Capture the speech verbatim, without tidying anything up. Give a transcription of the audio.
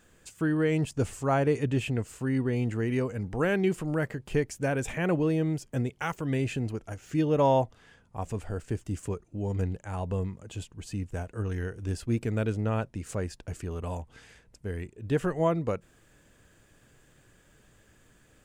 It's Free Range, the Friday edition of Free Range Radio, and brand new from Record Kicks, that is Hannah Williams and the Affirmations with I Feel It All off of her fifty Foot Woman album. I just received that earlier this week, and that is not the Feist I Feel It All. It's a very different one, but